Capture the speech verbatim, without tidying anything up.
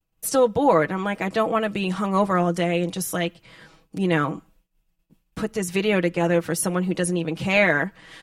still bored. I'm like, I don't want to be hungover all day and just like, you know, put this video together for someone who doesn't even care.